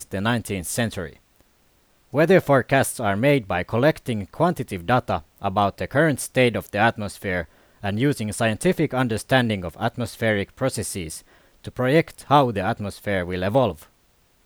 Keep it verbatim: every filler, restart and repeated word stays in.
the nineteenth century. Weather forecasts are made by collecting quantitative data about the current state of the atmosphere and using scientific understanding of atmospheric processes to project how the atmosphere will evolve.